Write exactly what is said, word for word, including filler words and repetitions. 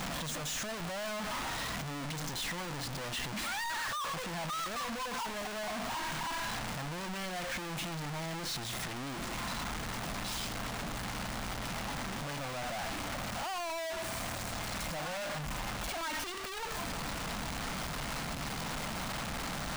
Just go straight down, and you just destroy this dish. If you have a little bit of tomato, a little bit of that cream cheese in hand, this is for you. What do you know about that? Oh! Does that work? Can I keep you?